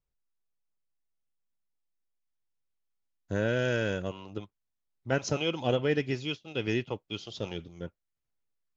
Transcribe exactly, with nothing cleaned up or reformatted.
He, anladım. Ben sanıyorum arabayla geziyorsun da veri topluyorsun sanıyordum ben.